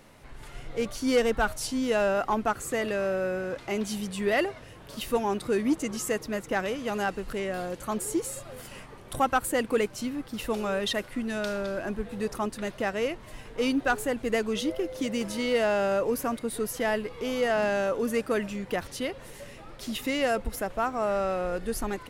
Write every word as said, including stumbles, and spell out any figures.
et qui est répartie euh, en parcelles euh, individuelles qui font entre huit et dix-sept mètres carrés. Il y en a à peu près euh, trente-six. Trois parcelles collectives qui font euh, chacune euh, un peu plus de trente mètres carrés et une parcelle pédagogique qui est dédiée euh, au centre social et euh, aux écoles du quartier qui fait euh, pour sa part euh, deux cents mètres carrés.